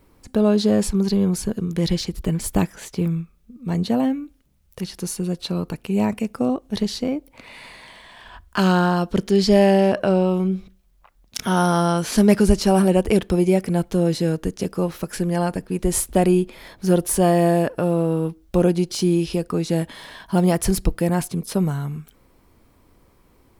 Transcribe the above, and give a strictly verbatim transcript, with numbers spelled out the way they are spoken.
Bylo, že samozřejmě musím vyřešit ten vztah s tím manželem, takže to se začalo taky nějak jako řešit. A protože um, a jsem jako začala hledat i odpovědi jak na to, že jo, teď jako fakt jsem měla takový ty starý vzorce uh, po rodičích, jakože hlavně ať jsem spokojená s tím, co mám.